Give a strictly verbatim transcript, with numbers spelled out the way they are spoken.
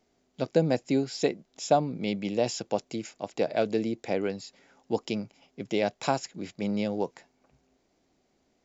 Doctor Mathew said some may be less supportive of their elderly parents working if they are tasked with menial work